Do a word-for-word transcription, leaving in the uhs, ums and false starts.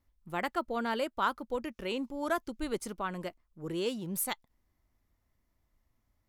வடக்க போனாலே பாக்கு போட்டு ட்ரெயின் பூரா துப்பி வச்சிருப்பானுங்க, ஒரே இம்ச.